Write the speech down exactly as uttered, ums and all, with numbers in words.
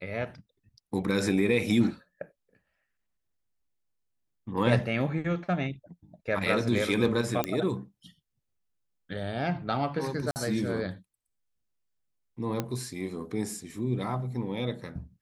É, O brasileiro é rio, não é, é? tem o Rio também, que é A Era do brasileiro Gelo é do, do Pantanal. brasileiro? É, dá uma Não é pesquisada aí, você vai possível. ver. Não é possível. Eu pensei, jurava que não era, cara.